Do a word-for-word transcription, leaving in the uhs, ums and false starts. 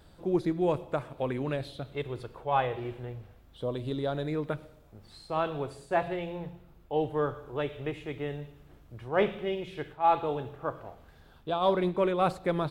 Kuusi vuotta oli unessa. It was a quiet evening. Se oli hiljainen ilta. The sun was setting over Lake Michigan, draping Chicago in purple. Ja aurinko oli laskemassa